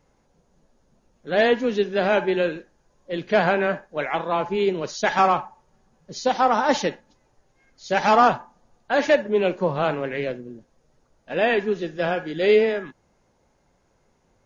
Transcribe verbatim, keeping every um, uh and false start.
لا يجوز الذهاب إلى الكهنة والعرافين والسحرة. السحرة أشد السحرة أشد من الكهان والعياذ بالله، لا يجوز الذهاب إليهم